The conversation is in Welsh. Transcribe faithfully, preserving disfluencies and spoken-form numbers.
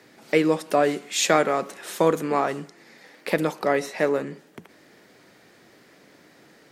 Aelodau siarad ffordd ymlaen. Cefnogaeth Helen.